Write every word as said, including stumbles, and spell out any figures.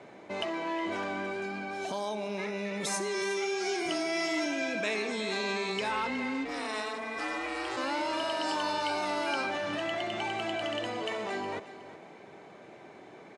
紅絲美人